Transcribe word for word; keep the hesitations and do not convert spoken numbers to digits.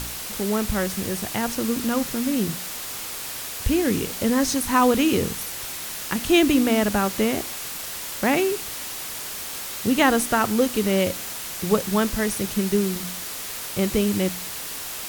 for one person is an absolute no for me. Period. And that's just how it is. I can't be mad about that, right? We got to stop looking at what one person can do and thinking that